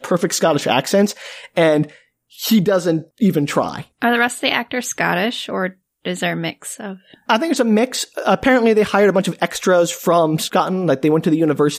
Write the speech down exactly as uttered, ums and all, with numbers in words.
perfect Scottish accents, and he doesn't even try. Are the rest of the actors Scottish, or is there a mix of? I think it's a mix. Apparently, they hired a bunch of extras from Scotland. Like, they went to the university